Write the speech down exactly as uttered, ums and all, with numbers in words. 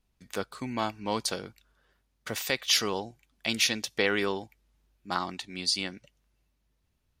the Kumamoto Prefectural Ancient Burial Mound Museum.